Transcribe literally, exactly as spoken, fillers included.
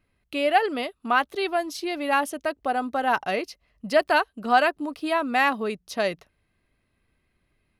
केरलमे मातृवंशीय विरासतक परम्परा अछि जतय घरक मुखिया माय होइत छथि।